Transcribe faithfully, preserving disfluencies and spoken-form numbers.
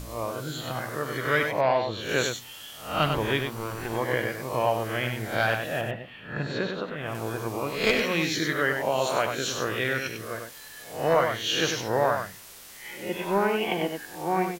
Oh, this is uh, the Great Falls is just unbelievable if you look at it with all the rain we've had, and consistently unbelievable. Occasionally you see the Great Falls like this for a day or two, but boy, it's just roaring. It's roaring, and it's roaring